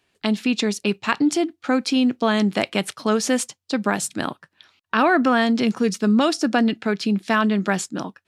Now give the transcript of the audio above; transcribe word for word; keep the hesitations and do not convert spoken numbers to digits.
and features a patented protein blend that gets closest to breast milk. Our blend includes the most abundant protein found in breast milk,